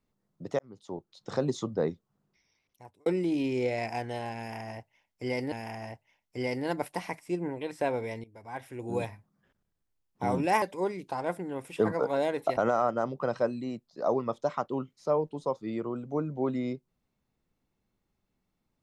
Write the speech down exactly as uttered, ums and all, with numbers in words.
بتعمل صوت، تخلي الصوت ده ايه؟ هتقول لي انا لان لان انا بفتحها كتير من غير سبب، يعني ببقى عارف اللي مم. جواها. هقول مم. لها تقول لي تعرفني ان مفيش حاجه اتغيرت يعني. انا انا ممكن اخلي اول ما افتحها تقول صوت صفير البلبلي.